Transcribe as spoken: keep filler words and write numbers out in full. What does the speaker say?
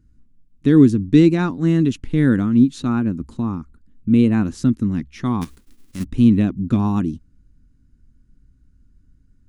There was a big outlandish parrot on each side of the clock, made out of something like chalk and painted up gaudy.